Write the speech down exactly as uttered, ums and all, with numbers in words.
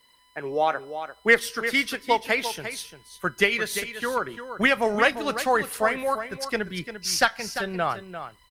and water. We have strategic, we have strategic locations, locations for data, for data security. security. We have a we regulatory, have a regulatory framework, framework that's going to be second, second to none. To none.